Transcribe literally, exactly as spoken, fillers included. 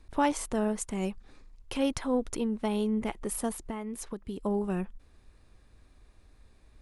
By Thursday, Kate hoped in vain that the suspense would be over.